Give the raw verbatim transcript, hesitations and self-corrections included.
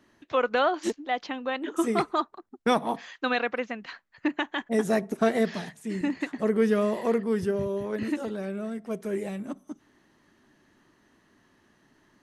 Por dos, la changua no, Sí, no, no me representa. exacto, epa, sí, orgullo, orgullo venezolano, ecuatoriano.